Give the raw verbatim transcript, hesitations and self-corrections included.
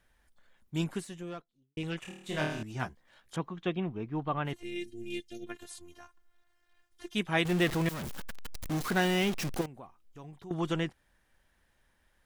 밍크스 조약 이행을 촉진하기 위한 적극적인 외교 방안에 대해 논의했다고 밝혔습니다. 특히 바이든 대통령은 우크라이나의 주권과 영토 보전에